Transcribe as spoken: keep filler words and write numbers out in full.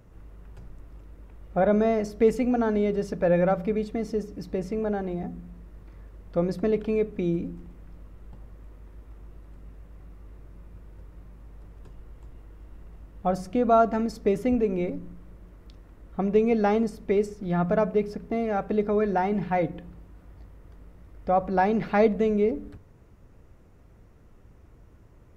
और हमें स्पेसिंग बनानी है, जैसे पैराग्राफ के बीच में स्पेसिंग बनानी है, तो हम इसमें लिखेंगे पी और उसके बाद हम स्पेसिंग देंगे, हम देंगे लाइन स्पेस। यहाँ पर आप देख सकते हैं यहाँ पे लिखा हुआ है लाइन हाइट, तो आप लाइन हाइट देंगे